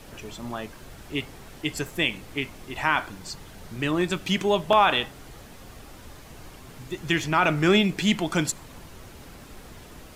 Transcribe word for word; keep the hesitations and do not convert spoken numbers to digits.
I'm like, it it's a thing. It it happens. Millions of people have bought it. Th- there's not a million people cons-